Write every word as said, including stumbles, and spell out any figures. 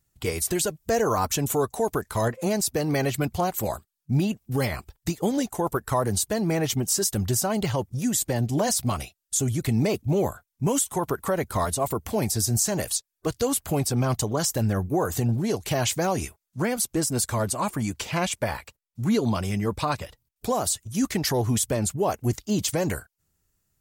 Gates, there's a better option for a corporate card and spend management platform. Meet Ramp, the only corporate card and spend management system designed to help you spend less money so you can make more. Most corporate credit cards offer points as incentives, but those points amount to less than their worth in real cash value. Ramp's business cards offer you cash back, real money in your pocket. Plus, you control who spends what with each vendor.